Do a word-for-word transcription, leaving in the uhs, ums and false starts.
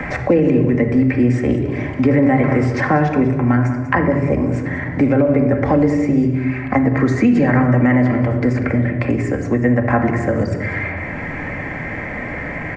squarely with the D P S A, given that it is charged with, amongst other things, developing the policy and the procedure around the management of disciplinary cases within the public service.